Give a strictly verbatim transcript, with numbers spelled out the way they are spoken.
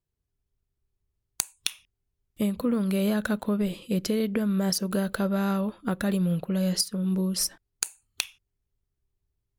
Enkulungo eya kakobe eteereddwa mu maaso g'akabaawo akali mu nkula ya sumbuusa.